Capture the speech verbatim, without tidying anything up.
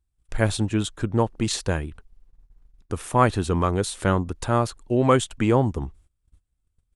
Passengers could not be stayed. The fighters among us found the task almost beyond them.